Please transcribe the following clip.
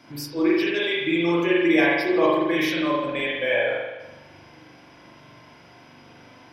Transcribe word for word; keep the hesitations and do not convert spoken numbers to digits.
It's originally denoted the actual occupation of the name bearer.